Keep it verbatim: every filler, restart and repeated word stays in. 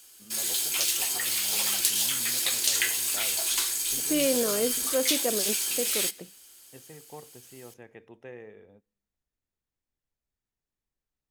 no lo ocupas porque no me imagino un niño con el cabello pintado. Sí, no, es básicamente corte. Es el corte, sí, o sea que tú te,